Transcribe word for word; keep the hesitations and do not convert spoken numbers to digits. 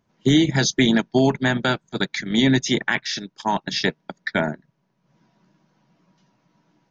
He has been a board member for the Community Action Partnership of Kern.